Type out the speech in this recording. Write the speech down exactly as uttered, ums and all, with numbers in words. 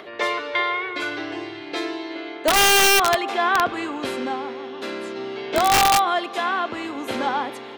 Только бы узнать, только бы узнать,